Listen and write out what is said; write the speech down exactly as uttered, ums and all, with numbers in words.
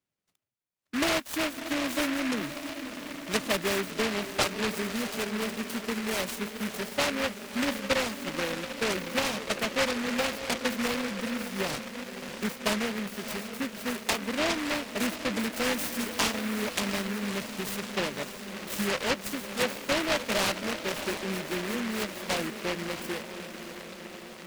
Молодцовское занимы. Выходя из дома в погожий вечер между четырьмя и шести часами, мы сбрасываем то «я», по которому нас опознают друзья, и становимся частицей огромной республиканской армии анонимных пешеходов, чье общество столь отрадно после уединения в своей комнате.